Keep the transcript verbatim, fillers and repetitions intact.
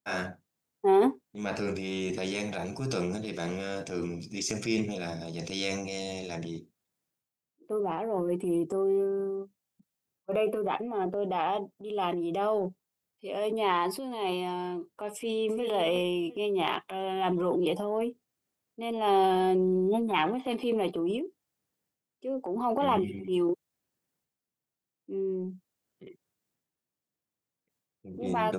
À. Hả? Nhưng mà thường thì thời gian rảnh cuối tuần á thì bạn, ơ, thường đi xem phim hay là dành thời gian, ơ, làm gì? Tôi bảo rồi thì tôi ở đây tôi rảnh mà tôi đã đi làm gì đâu. Thì ở nhà suốt ngày à, coi phim với lại nghe nhạc à, làm ruộng vậy thôi. Nên là nghe nhạc với xem phim là chủ yếu chứ cũng không có làm gì Ừm, nhiều. Ừ. ừm, Nhưng ừm, mà